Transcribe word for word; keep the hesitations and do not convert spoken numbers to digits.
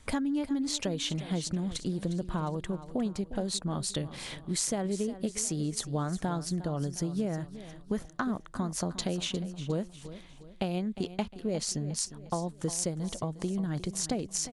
Cumming administration has not even the power to appoint a postmaster whose salary exceeds one thousand dollars a year without consultation with and the acquiescence of the Senate of the United States.